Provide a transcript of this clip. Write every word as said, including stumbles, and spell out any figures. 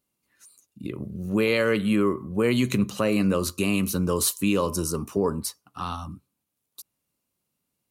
you know, where you where you can play in those games and those fields is important. Um,